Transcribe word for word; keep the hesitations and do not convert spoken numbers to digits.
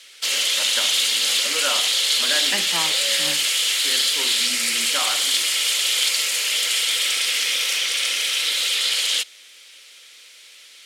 Allora magari esatto. eh, cerco di limitarli.